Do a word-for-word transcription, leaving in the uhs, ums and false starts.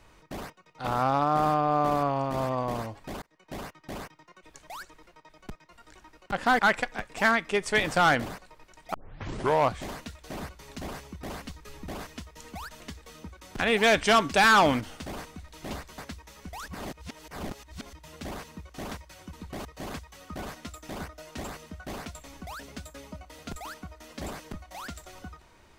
Oh. I can't, I can't, I can't get to it in time. Gosh. I need to jump down.